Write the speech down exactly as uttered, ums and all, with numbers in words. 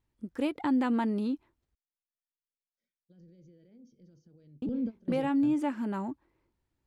great आन्डामाननि बेरामनि जाहोनाव